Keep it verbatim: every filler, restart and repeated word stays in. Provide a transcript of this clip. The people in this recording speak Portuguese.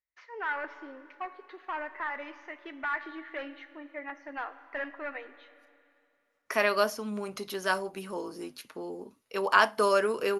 Nacional, assim, qual que tu fala, cara, isso aqui bate de frente com o internacional, tranquilamente. Cara, eu gosto muito de usar Ruby Rose. Tipo, eu adoro. Eu